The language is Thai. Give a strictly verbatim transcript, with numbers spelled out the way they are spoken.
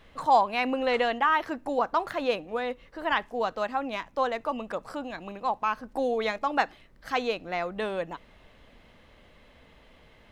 ของไงมึงเลยเดินได้คือกูต้องเขย่งเว้ยคือขนาดกูตัวเท่านี้ตัวเล็กกว่ามึงเกือบครึ่งอ่ะมึงนึกออกปะคือกูยังต้องแบบเขย่งแล้วเดินอ่ะ